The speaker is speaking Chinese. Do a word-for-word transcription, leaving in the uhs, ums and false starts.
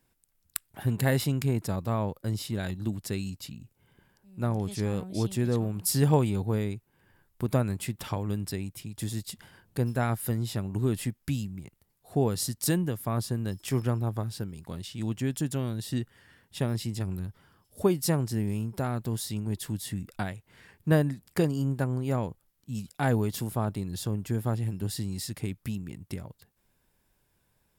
很开心可以找到恩熙来录这一集。嗯、那我觉得，我觉得我们之后也会不断的去讨论这一题，就是跟大家分享如何去避免，或者是真的发生了就让它发生没关系。我觉得最重要的是，像恩熙讲的，会这样子的原因，大家都是因为出自于爱。那更应当要以爱为出发点的时候，你就会发现很多事情是可以避免掉的。